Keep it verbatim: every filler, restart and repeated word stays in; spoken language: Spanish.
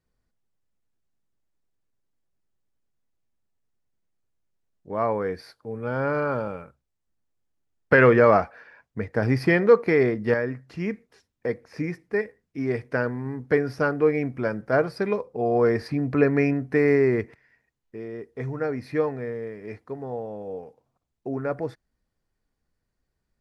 Wow, es una... Pero ya va. Me estás diciendo que ya el chip existe y están pensando en implantárselo o es simplemente, eh, es una visión, eh, es como una posibilidad.